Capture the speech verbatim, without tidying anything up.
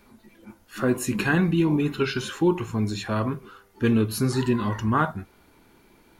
Falls Sie kein biometrisches Foto von sich haben, benutzen Sie den Automaten.